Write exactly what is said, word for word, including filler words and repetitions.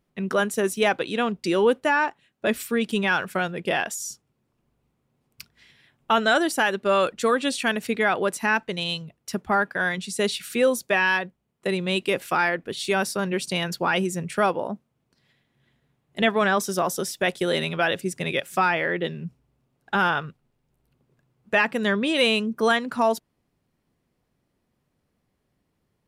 And Glenn says, yeah, but you don't deal with that by freaking out in front of the guests. On the other side of the boat, Georgia's trying to figure out what's happening to Parker. And she says she feels bad that he may get fired, but she also understands why he's in trouble. And everyone else is also speculating about if he's going to get fired. And um, back in their meeting, Glenn calls